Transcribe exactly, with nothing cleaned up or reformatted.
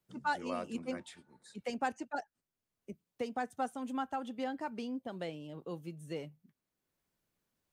de lá e, e, tem, Netflix. E tem, participa e tem participação de uma tal de Bianca Bin também, eu ouvi dizer.